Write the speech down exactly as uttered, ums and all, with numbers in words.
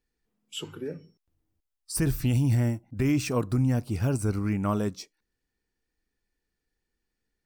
शुक्रिया। सिर्फ यही है देश और दुनिया की हर जरूरी नॉलेज